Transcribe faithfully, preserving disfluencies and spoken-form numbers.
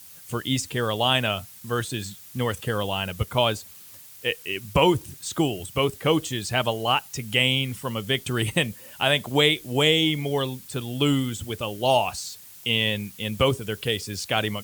for East Carolina versus North Carolina, because it, it, both schools, both coaches have a lot to gain from a victory, and I think way way more to lose with a loss in in both of their cases. Scotty